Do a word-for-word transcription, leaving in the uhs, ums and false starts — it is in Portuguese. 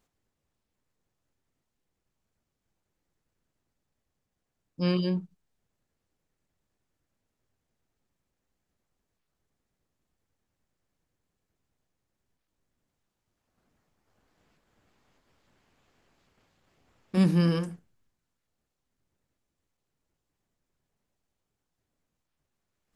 Hum, uhum.